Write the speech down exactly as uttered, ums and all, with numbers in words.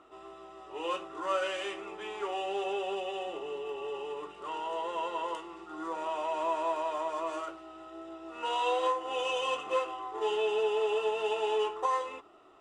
would drain the ocean dry, nor would the flow